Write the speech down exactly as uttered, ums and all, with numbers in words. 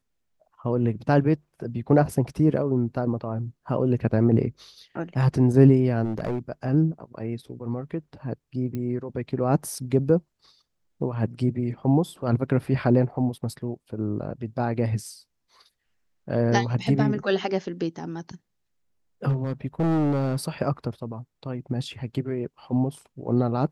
هقول لك بتاع البيت بيكون احسن كتير قوي من بتاع المطاعم. هقول لك هتعملي ايه. قولي. هتنزلي عند اي بقال او اي سوبر ماركت، هتجيبي ربع كيلو عدس بجبه، وهتجيبي حمص. وعلى فكره في حاليا حمص مسلوق في ال... بيتباع جاهز. لا، أه انا بحب وهتجيبي. اعمل كل حاجه في البيت عامه. هو بيكون آه، صحي اكتر طبعا. طيب ماشي، هتجيبي حمص وقلنا العدس.